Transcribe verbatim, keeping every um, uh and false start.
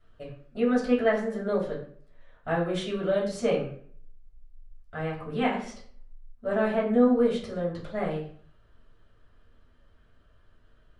You must take lessons in Milford. I wish you would learn to sing. I acquiesced, but I had no wish to learn to play.